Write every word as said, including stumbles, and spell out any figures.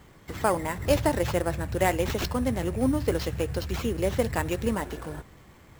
Fauna, estas reservas naturales esconden algunos de los efectos visibles del cambio climático.